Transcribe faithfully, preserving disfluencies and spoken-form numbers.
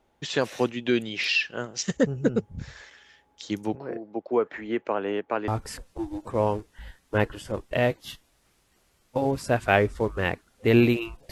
C'est un produit de niche, hein, Mhm. qui est beaucoup, Ouais. beaucoup appuyé par les, par les. Box, Google Chrome, Microsoft Edge, or Safari for Mac. The link